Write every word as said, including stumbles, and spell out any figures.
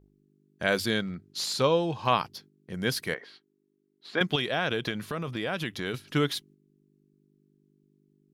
as in so hot in this case. Simply add it in front of the adjective to express